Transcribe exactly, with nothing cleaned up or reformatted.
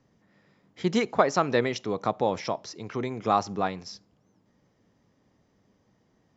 He did quite some damage to a couple of shops, including glass blinds.